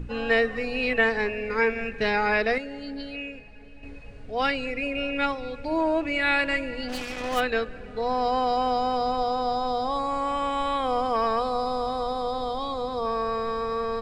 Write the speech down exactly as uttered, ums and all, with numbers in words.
الذين أنعمت عليهم غير المغضوب عليهم ولا الضالين.